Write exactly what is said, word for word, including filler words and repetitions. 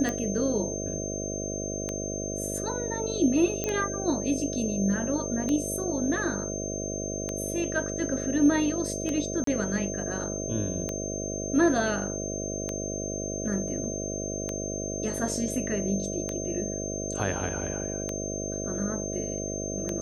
だけど、うん、そんなにメンヘラの餌食になろ、なりそうな性格というか振る舞いをしてる人ではないから、うん、まだなんていうの、優しい世界で生きていけてる。はいはいはいはいはい。かなって